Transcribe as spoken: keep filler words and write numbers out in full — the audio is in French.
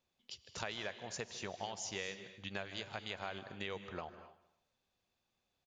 trahit la conception ancienne du navire amiral Néoplan.